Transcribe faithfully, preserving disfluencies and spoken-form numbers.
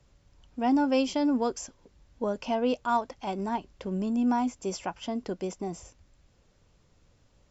renovation works were carried out at night to minimise disruption to business